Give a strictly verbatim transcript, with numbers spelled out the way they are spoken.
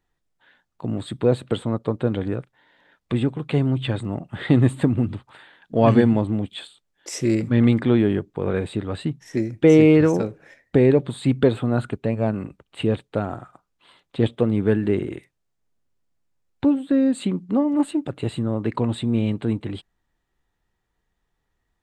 como si pueda ser persona tonta en realidad, pues yo creo que hay muchas, ¿no? En este mundo, o habemos muchos. Sí, Me, me incluyo yo, podría decirlo así. sí, sí, pues Pero, todo. pero pues sí personas que tengan cierta, cierto nivel de, pues de, sim- no, no simpatía, sino de conocimiento, de inteligencia